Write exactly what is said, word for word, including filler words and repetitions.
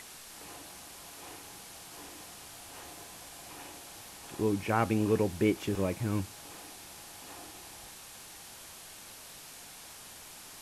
Little jobbing little bitches like him.